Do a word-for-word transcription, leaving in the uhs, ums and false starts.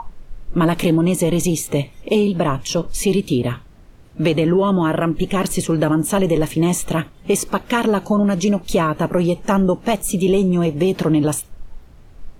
Ma la cremonese resiste e il braccio si ritira. Vede l'uomo arrampicarsi sul davanzale della finestra e spaccarla con una ginocchiata, proiettando pezzi di legno e vetro nella stanza.